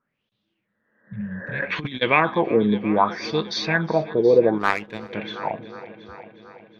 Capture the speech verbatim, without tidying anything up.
Inoltre, fu rilevato che il Vias sempre a favore dell'Aitha in persona.